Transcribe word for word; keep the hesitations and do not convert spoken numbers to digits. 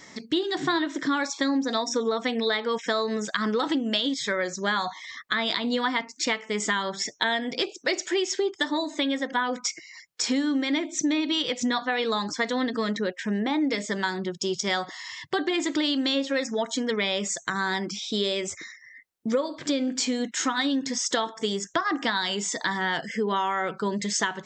Being a fan of the Cars films and also loving Lego films and loving Mater as well, I, I knew I had to check this out. And it's it's pretty sweet. The whole thing is about two minutes maybe. It's not very long, so I don't want to go into a tremendous amount of detail. But basically, Mater is watching the race and he is roped into trying to stop these bad guys uh, who are going to sabotage